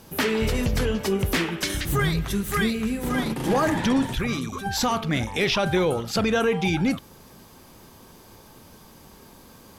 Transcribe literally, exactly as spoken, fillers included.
one two three साथ में एशा देओल, समीरा रेड्डी, नित